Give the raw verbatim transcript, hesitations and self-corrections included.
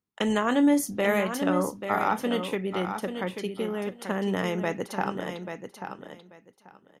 Anonymous Barato are often attributed to particular Tun nine by the Talmud.